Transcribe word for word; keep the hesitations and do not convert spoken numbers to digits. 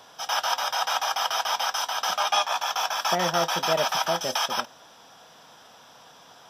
Very hard to get it to focus today.